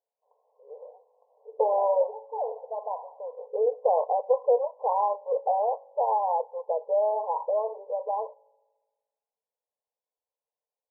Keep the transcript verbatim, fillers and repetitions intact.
Então, é porque no caso, essa da guerra é amiga da